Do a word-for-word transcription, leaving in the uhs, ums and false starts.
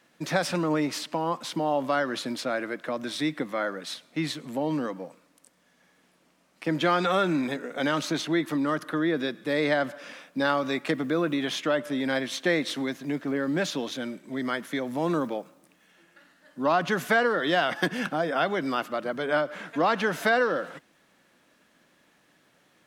infinitesimally small, small virus inside of it called the Zika virus. He's vulnerable. Kim Jong-un announced this week from North Korea that they have now the capability to strike the United States with nuclear missiles, and we might feel vulnerable. Roger Federer, yeah, I, I wouldn't laugh about that, but uh, Roger Federer